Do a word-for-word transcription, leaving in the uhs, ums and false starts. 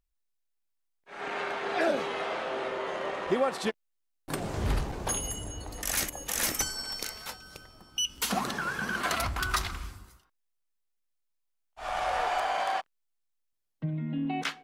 He wants to.